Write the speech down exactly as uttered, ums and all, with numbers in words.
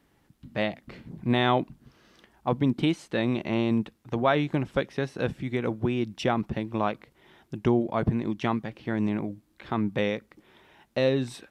back. Now, I've been testing, and the way you're going to fix this, if you get a weird jumping, like the door will open, it will jump back here and then it will come back, is